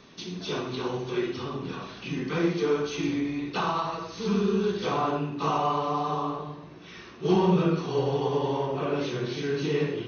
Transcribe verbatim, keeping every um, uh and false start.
即将要沸腾了，预备着去大自然吧。我们扩满了全世界。